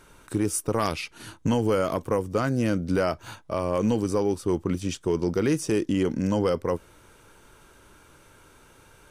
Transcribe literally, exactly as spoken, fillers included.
крестраж, новое оправдание для, новый залог своего политического долголетия и новое оправдание